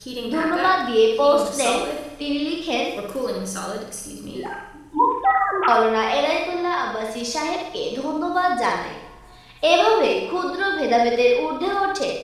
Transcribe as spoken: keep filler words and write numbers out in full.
Heating ধন্যবাদ দিয়ে post দেন তিনি লিখেন or cooling solid excuse me মাওলানা এনায়েতুল্লাহ আব্বাসী সাহেবকে ধন্যবাদ জানাই। এভাবে ক্ষুদ্র ভেদাভেদের ঊর্ধ্বে ওঠে